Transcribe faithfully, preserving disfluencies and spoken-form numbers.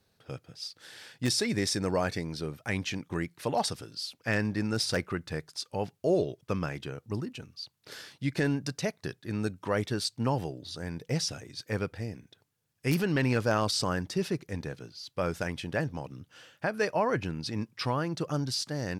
purpose. You see this in the writings of ancient Greek philosophers and in the sacred texts of all the major religions. You can detect it in the greatest novels and essays ever penned. Even many of our scientific endeavours, both ancient and modern, have their origins in trying to understand